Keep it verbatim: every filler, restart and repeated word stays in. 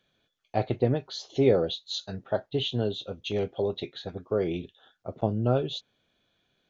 Academics, theorists, and practitioners of geopolitics have agreed upon no